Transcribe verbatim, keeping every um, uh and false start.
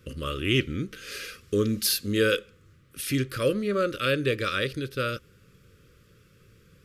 auch mal reden. Und mir fiel kaum jemand ein, der geeigneter